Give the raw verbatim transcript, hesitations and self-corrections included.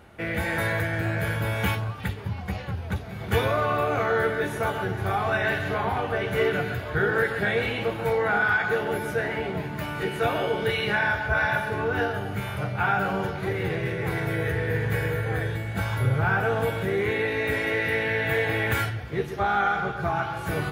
Something cholesterol, make it a hurricane before I go insane. It's only half past eleven, but I don't care. But I don't care. It's five o'clock, so